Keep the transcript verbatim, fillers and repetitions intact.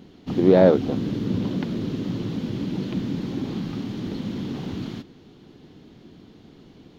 तुम्ही आया होता.